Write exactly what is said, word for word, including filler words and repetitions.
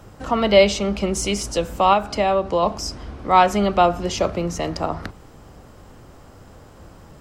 Accommodation consists of five tower blocks rising above the shopping centre.